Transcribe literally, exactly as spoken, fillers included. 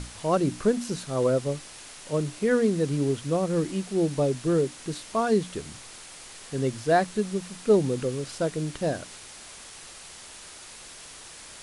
Haughty princess, however, on hearing that he was not her equal by birth, despised him, and exacted the fulfillment of a second task.